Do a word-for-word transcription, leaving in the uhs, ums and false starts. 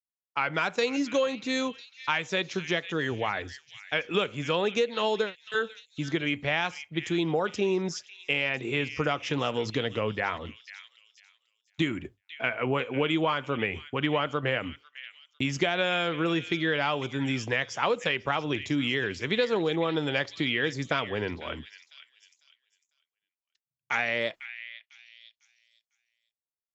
I'm not saying he's going to. I said trajectory-wise. Uh, look, he's only getting older. He's going to be passed between more teams, and his production level is going to go down. Dude, uh, what what do you want from me? What do you want from him? He's got to really figure it out within these next, I would say, probably two years. If he doesn't win one in the next two years, he's not winning one. I...